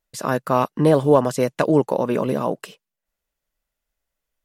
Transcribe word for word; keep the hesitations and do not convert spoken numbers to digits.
aikaa Nell huomasi, että ulko-ovi oli auki.